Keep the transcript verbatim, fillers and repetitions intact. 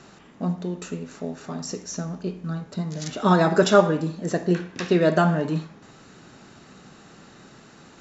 one two three four five six seven eight nine ten eleven twelve oh ya we got twelve already exactly okay we are done already